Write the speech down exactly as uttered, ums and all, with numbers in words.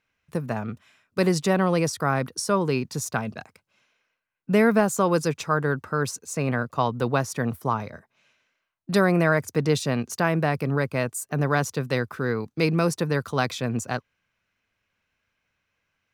of them, but is generally ascribed solely to Steinbeck. Their vessel was a chartered purse seiner called the Western Flyer. During their expedition, Steinbeck and Ricketts and the rest of their crew made most of their collections at